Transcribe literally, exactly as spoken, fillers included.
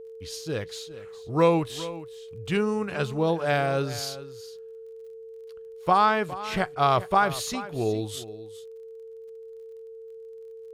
six, wrote Dune as well as five cha- uh, five sequels